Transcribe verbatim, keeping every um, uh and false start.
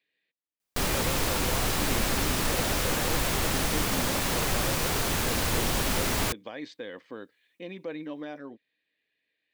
Advice there for anybody, no matter